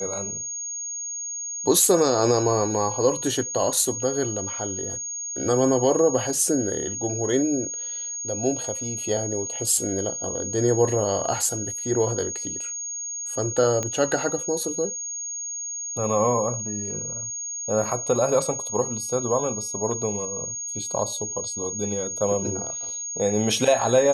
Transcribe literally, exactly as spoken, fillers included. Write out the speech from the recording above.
عن. بص، انا انا ما ما حضرتش التعصب ده غير لمحلي يعني. انما انا بره بحس ان الجمهورين دمهم خفيف يعني، وتحس ان لا، الدنيا بره احسن بكتير واهدى بكتير. فانت بتشجع حاجه في مصر طيب؟ انا اه اهلي. انا حتى الاهلي اصلا كنت بروح الاستاد وبعمل، بس برضه ما فيش تعصب خالص، لو الدنيا تمام لا. يعني مش لايق عليا.